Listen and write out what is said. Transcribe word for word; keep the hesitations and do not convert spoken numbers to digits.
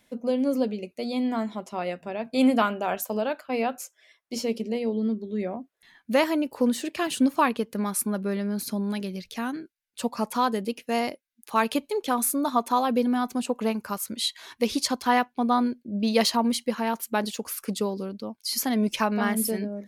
yaptıklarınızla birlikte yeniden hata yaparak, yeniden ders alarak hayat bir şekilde yolunu buluyor. Ve hani konuşurken şunu fark ettim aslında bölümün sonuna gelirken. Çok hata dedik ve fark ettim ki aslında hatalar benim hayatıma çok renk katmış. Ve hiç hata yapmadan bir yaşanmış bir hayat bence çok sıkıcı olurdu. Düşünsene mükemmelsin.